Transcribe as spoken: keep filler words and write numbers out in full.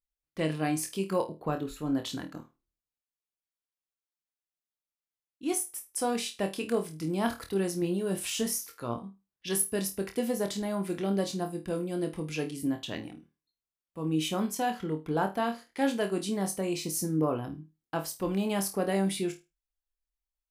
terrańskiego Układu Słonecznego. Jest coś takiego w dniach, które zmieniły wszystko, że z perspektywy zaczynają wyglądać na wypełnione po brzegi znaczeniem. Po miesiącach lub latach każda godzina staje się symbolem, a wspomnienia składają się już